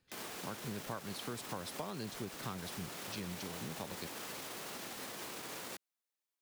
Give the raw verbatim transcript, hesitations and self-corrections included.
marking the department's first correspondence with Congressman Jim Jordan. Republican.